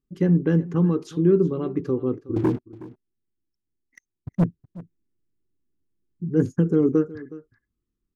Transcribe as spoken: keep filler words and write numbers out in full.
ben tam açılıyordum, bana bir tokat vurdu. Ben zaten orada